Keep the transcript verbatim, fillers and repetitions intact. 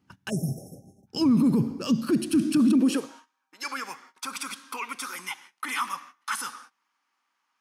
아이고, 어이구, 아, 그, 저, 저기 좀 보시오. 여보, 여보, 저기, 저기 돌부처가 있네. 그래, 한번 가서